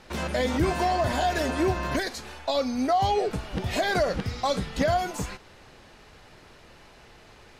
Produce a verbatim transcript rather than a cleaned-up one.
and you go ahead and you pitch a no-hitter against